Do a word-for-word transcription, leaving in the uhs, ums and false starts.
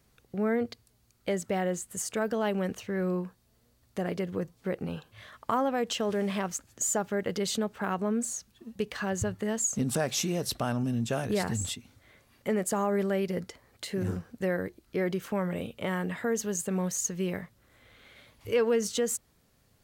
weren't as bad as the struggle I went through that I did with Brittany. All of our children have suffered additional problems because of this. In fact, she had spinal meningitis, yes. didn't she? And it's all related to yeah. their ear deformity, and hers was the most severe. It was just